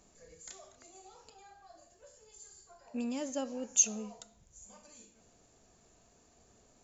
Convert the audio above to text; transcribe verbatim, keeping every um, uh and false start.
меня зовут джой